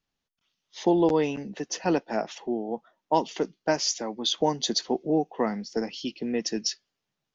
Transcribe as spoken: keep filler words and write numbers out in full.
Following the Telepath War, Alfred Bester was wanted for all crimes that he committed.